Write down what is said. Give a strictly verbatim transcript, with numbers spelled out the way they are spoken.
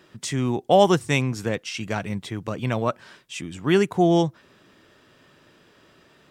to all the things that she got into. But you know what? She was really cool.